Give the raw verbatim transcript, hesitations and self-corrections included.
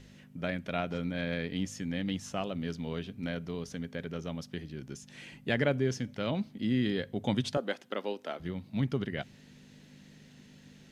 da entrada, né, em cinema, em sala mesmo hoje, né, do Cemitério das Almas Perdidas. E agradeço, então, e o convite está aberto para voltar, viu? Muito obrigado.